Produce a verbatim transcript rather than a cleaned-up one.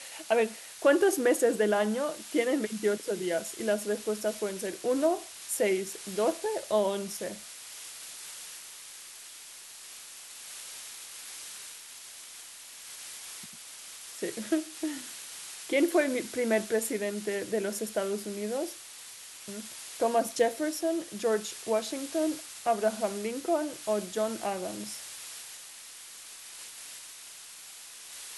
A ver, ¿cuántos meses del año tienen veintiocho días? Y las respuestas pueden ser uno, seis, doce o once. Sí. ¿Quién fue el mi- primer presidente de los Estados Unidos? ¿Mm? ¿Thomas Jefferson, George Washington, Abraham Lincoln o John Adams?